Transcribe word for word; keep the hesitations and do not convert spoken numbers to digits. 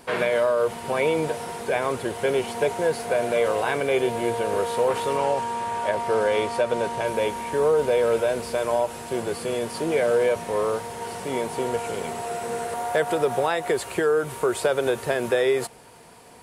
When they are planed down to finished thickness, then they are laminated using resorcinol. After a seven to ten day cure, they are then sent off to the C N C area for C N C machining. After the blank is cured for seven to ten days,